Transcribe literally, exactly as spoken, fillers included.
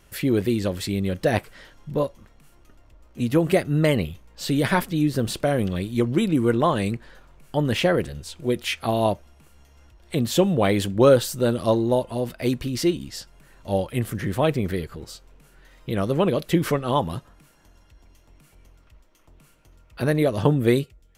a few of these obviously in your deck, but you don't get many, so you have to use them sparingly. You're really relying on the Sheridans, which are in some ways worse than a lot of A P Cs or infantry fighting vehicles. You know, they've only got two front armor. And then you got the Humvee,